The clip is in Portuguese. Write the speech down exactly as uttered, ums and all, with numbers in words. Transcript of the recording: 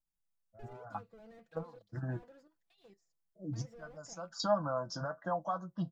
Exato, aí na Netflix os outros quadros não tem isso. Mas Diz que é eu até. decepcionante, né? Porque é um quadro